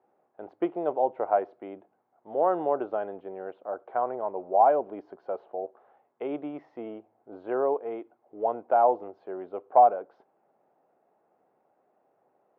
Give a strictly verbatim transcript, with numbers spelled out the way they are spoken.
And speaking of ultra-high speed, more and more design engineers are counting on the wildly successful A D C zero eight one thousand series of products.